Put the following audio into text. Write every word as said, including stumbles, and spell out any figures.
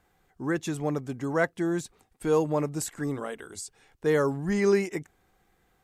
Rich is one of the directors, Phil one of the screenwriters. They are really excited